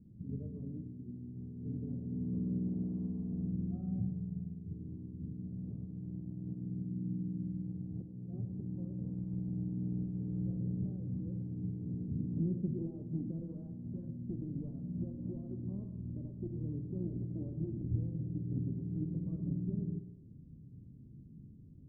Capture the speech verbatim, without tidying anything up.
whatever I need to to advance the program. Uh, that's the part on the side here. And this allows me better access to the uh, fresh water pump that I couldn't really show you before. Here's the drainage system for the three compartment sink.